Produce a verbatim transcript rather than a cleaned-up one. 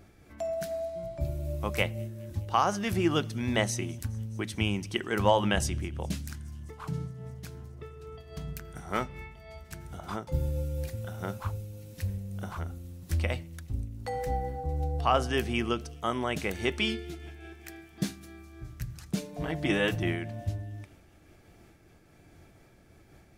Okay, positive he looked messy, which means get rid of all the messy people. Uh-huh. Uh-huh. Uh-huh. Uh-huh. Okay. Positive he looked unlike a hippie? Might be that dude.